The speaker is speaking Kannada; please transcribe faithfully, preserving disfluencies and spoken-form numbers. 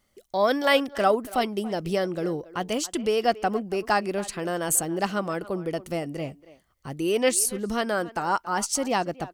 ಆನ್ಲೈನ್ ಕ್ರೌಡ್‌ಫಂಡಿಂಗ್ ಅಭಿಯಾನ್ಗಳು ಅದೆಷ್ಟ್ ಬೇಗ ತಮ್ಗ್ ಬೇಕಾಗಿರೋಷ್ಟ್ ಹಣನ ಸಂಗ್ರಹ ಮಾಡ್ಕೊಂಡ್ಬಿಡತ್ವೆ ಅಂದ್ರೆ ಅದೇನಷ್ಟ್ ಸುಲಭನಾ ಅಂತ ಆಶ್ಚರ್ಯ ಆಗತ್ತಪ.